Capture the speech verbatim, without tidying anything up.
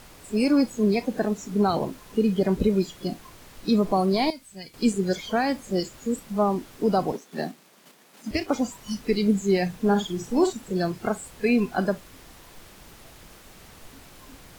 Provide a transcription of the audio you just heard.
ассоциируется некоторым сигналом, триггером привычки, и выполняется и завершается с чувством удовольствия. Теперь, пожалуйста, переведи нашим слушателям простым, адаптивным